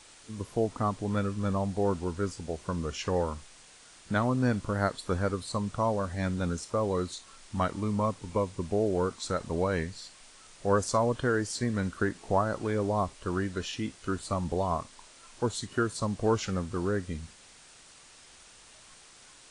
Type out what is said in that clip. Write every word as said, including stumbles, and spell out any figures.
The full complement of men on board were visible from the shore. Now and then perhaps the head of some taller hand than his fellows might loom up above the bulwarks at the waist, or a solitary seaman creep quietly aloft to reeve a sheet through some block, or secure some portion of the rigging.